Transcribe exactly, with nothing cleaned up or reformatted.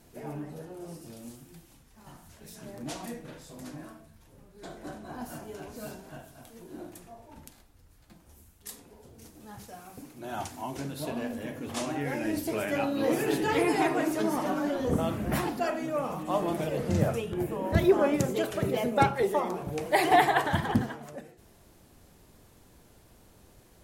down a little. It's something I've got someone out. Now, I'm going to sit out there because my hearing aid's playing up. Stay you are. I'm not going to hear. No, you will. You've just put your batteries on.